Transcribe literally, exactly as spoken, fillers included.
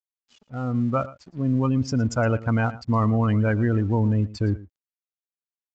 Um, but when Williamson and Taylor come out tomorrow morning, they really will need to